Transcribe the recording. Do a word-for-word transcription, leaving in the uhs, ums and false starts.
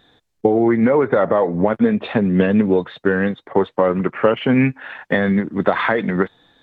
Well, what we know is that about one in ten men will experience postpartum depression, and with a heightened risk